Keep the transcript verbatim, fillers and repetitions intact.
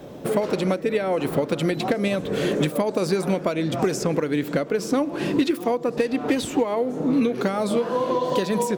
Falta de material, de falta de medicamento, de falta às vezes no aparelho de pressão para verificar a pressão e de falta até de pessoal, no caso que a gente citou